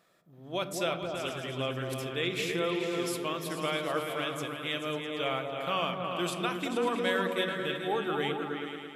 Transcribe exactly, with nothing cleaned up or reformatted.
What's up, Liberty lovers? Today's show is sponsored by our friends at ammo dot com. There's nothing more American than ordering